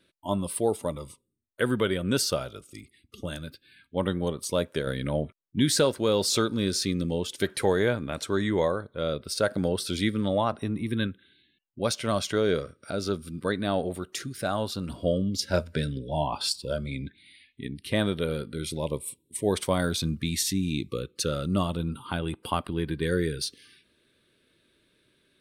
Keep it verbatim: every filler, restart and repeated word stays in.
on the forefront of everybody on this side of the planet, wondering what it's like there. You know, New South Wales certainly has seen the most. Victoria, and that's where you are, uh, the second most. There's even a lot in even in Western Australia. As of right now, over two thousand homes have been lost. I mean, in Canada, there's a lot of forest fires in B C, but uh, not in highly populated areas.